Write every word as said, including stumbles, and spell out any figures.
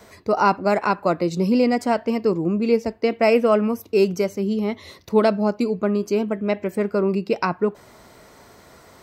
तो आप अगर आप कॉटेज नहीं लेना चाहते हैं तो रूम भी ले सकते हैं। प्राइस ऑलमोस्ट एक जैसे ही हैं, थोड़ा बहुत ही ऊपर नीचे हैं, बट मैं प्रेफर करूँगी कि आप लोग